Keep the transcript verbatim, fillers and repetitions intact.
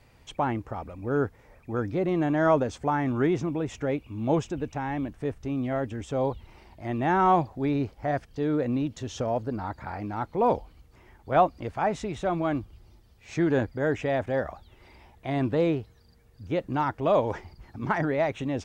spine problem. We're, we're getting an arrow that's flying reasonably straight most of the time at fifteen yards or so, and now we have to and need to solve the knock high, knock low. Well, if I see someone shoot a bare shaft arrow and they get knocked low, my reaction is,